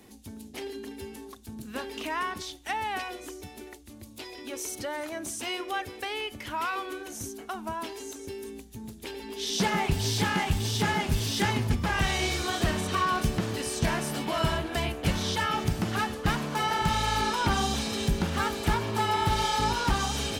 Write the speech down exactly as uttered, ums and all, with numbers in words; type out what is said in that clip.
The catch is you stay and see what becomes of us. Shake, shake, shake, shake the frame of this house. Distress the word, make it shout. Ha ha ha, ha ha ha.